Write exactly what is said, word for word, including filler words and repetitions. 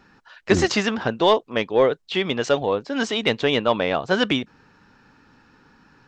可是其实很多美国居民的生活真的是一点尊严都没有，甚至比